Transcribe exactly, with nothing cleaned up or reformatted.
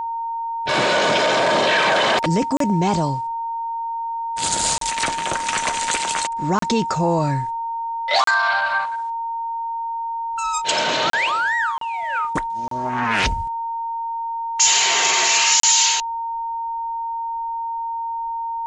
Liquid metal. Rocky core.